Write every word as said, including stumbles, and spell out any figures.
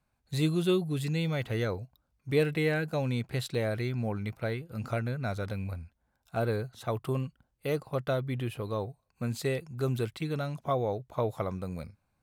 जिगुजौ गुजिनै मायथाइयाव, बेर्डेआ गावनि फेस्लायारि मल्डनिफ्राय ओंखारनो नाजादोंमोन आरो सावथुन एक होता विदुषकआव मोनसे गोमजोरथिगोनां फावआव फाव खालामदोंमोन।